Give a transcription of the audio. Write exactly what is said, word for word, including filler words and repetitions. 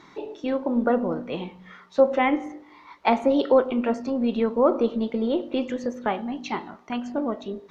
Cucumber बोलते हैं। So friends, ऐसे ही और इंटरेस्टिंग वीडियो को देखने के लिए please do subscribe my channel. Thanks for watching.